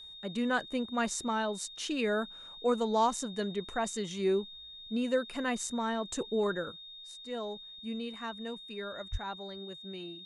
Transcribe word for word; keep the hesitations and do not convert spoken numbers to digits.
I do not think my smiles cheer, or the loss of them depresses you. Neither can I smile to order. Still, you need have no fear of traveling with me.